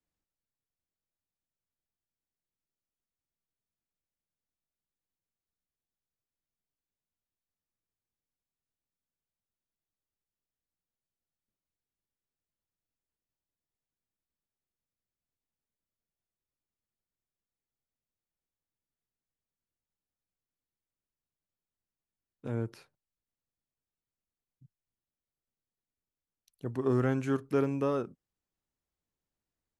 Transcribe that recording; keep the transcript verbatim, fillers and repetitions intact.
Evet. Ya bu öğrenci yurtlarında